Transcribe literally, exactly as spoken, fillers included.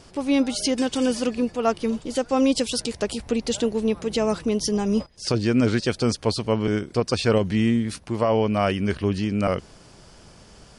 Powinien być zjednoczony z drugim Polakiem. Nie zapomnijcie o wszystkich takich politycznych głównie podziałach między nami. Codzienne życie w ten sposób, aby to, co się robi, wpływało na innych ludzi, na